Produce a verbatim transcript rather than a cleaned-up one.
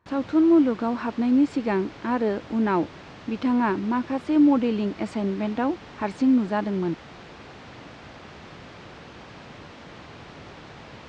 सावथुन मुलुगाव हाबनायनि सिगां आरो उनाव बिथाङा माखासे मडेलिं एसाइनमेन्टआव हारसिं नुजादोंमोन।